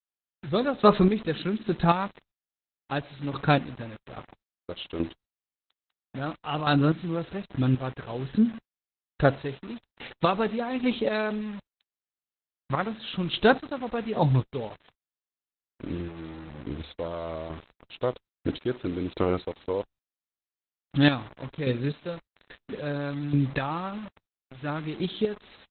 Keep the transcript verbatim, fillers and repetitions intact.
Sonntags war für mich der schlimmste Tag, als es noch kein Internet gab. Das stimmt. Ja, aber ansonsten, du hast recht, man war draußen, tatsächlich. War bei dir eigentlich, ähm, war das schon Stadt oder war bei dir auch noch Dorf? Das war Stadt. Mit vierzehn bin ich da erst aufs Dorf. Ja, okay, siehst du. Ähm, da sage ich jetzt,